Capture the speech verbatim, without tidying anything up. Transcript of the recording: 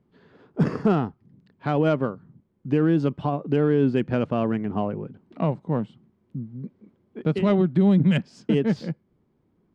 However, there is a po- there is a pedophile ring in Hollywood. Oh, of course. That's it, why we're doing this. It's